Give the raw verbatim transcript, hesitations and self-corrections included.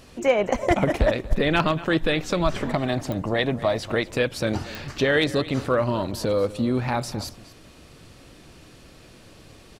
Did. Okay. Dana Humphrey, thanks so much for coming in. Some great advice, great tips. And Jerry's looking for a home. So if you have some